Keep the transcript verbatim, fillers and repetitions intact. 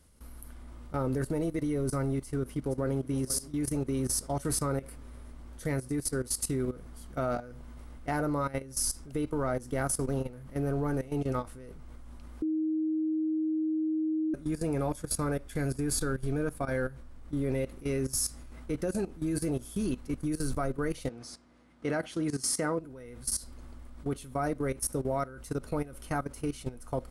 Um, there's many videos on YouTube of people running these, using these ultrasonic transducers to uh, atomize, vaporize gasoline, and then run an engine off of it. Using an ultrasonic transducer humidifier unit is, it doesn't use any heat, it uses vibrations. It actually uses sound waves, which vibrates the water to the point of cavitation. It's called